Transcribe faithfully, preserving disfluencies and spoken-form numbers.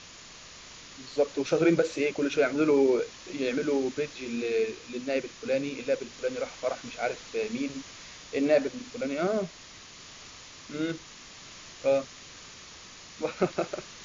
بالظبط، وشغالين بس ايه كل شويه يعملوا له يعملوا بيدج لل- للنائب الفلاني، اللاعب الفلاني راح فرح مش عارف مين، النائب الفلاني اه. امم. اه.